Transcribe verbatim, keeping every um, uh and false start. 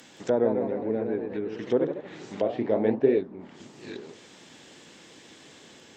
Claro, en ninguna de, de los sectores, básicamente